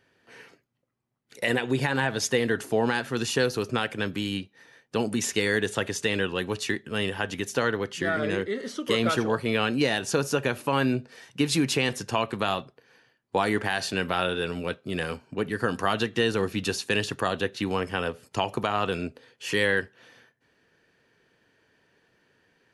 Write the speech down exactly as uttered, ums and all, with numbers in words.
And we kind of have a standard format for the show, so it's not going to be. Don't be scared. It's like a standard, like, what's your, like, how'd you get started? What's your, yeah, you know, games casual. You're working on? Yeah. So it's like a fun, gives you a chance to talk about why you're passionate about it and what, you know, what your current project is, or if you just finished a project you want to kind of talk about and share.